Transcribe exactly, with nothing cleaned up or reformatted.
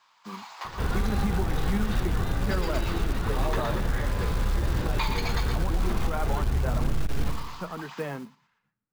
Even the people that you could care less. I want you to grab onto that. I want you to understand